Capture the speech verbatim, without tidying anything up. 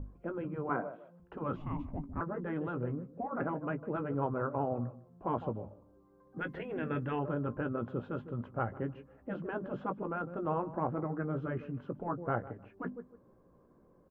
in the U S to assist with everyday living or to help make living on their own possible. The Teen and Adult Independence Assistance Package is meant to supplement the nonprofit organization support package, which